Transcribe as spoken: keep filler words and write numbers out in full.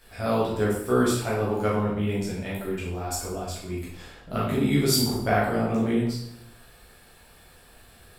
held their first high-level government meetings in Anchorage, Alaska last week. Um, can you give us some quick background on the meetings?